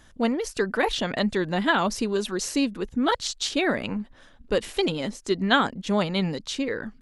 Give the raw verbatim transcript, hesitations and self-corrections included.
When Mister Gresham entered the house, he was received with much cheering, but Phineas did not join in the cheer.